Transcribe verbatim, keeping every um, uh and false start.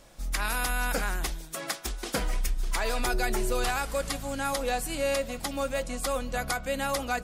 Ah, ayo maganizo yako tifuna uyasiye vikumo vyetisonta kapena unga